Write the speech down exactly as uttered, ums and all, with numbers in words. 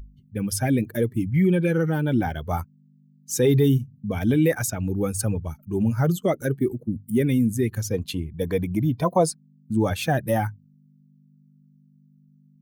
da misalin ƙarfe biyu na daren ranar Laraba. Sai dai ba lallai a samu ruwan sama ba domin har zuwa ƙarfe uku yanayin zai kasance daga digiri takwas zuwa sha ɗaya